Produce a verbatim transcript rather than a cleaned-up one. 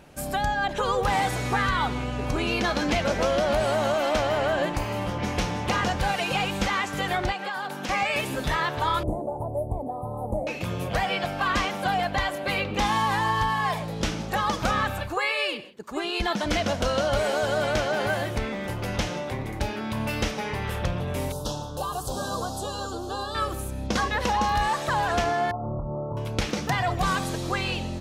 Stud who wears a crown, the queen of the neighborhood. Got a thirty-eight stashed in her makeup case, a lifelong member of the N R A. Ready to fight, so you best be good. Don't cross the queen, the queen of the neighborhood. Got a screw or two loose under her.